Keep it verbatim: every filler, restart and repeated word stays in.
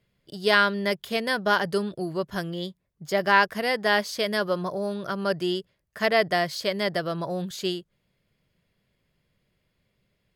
ꯌꯥꯝꯅ ꯈꯦꯟꯅꯕ ꯑꯗꯨꯝ ꯎꯕ ꯐꯪꯢ, ꯖꯒꯥ ꯈꯔꯗ ꯁꯦꯠꯅꯕ ꯃꯑꯣꯡ ꯑꯃꯗꯤ ꯈꯔꯗ ꯁꯦꯠꯅꯗꯕ ꯃꯑꯣꯡꯁꯤ